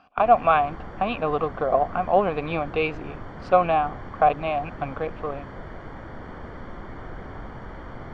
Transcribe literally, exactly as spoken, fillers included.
I don't mind. I ain't a little girl. I'm older than you and Daisy. So now, cried Nan, ungratefully.